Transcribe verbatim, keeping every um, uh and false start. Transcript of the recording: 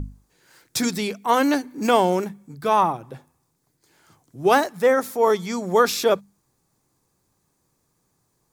to the unknown God. What therefore you worship